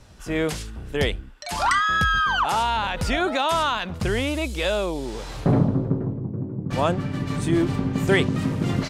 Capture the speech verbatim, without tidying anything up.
two, three. Ah, two gone, three to go. One, two, three.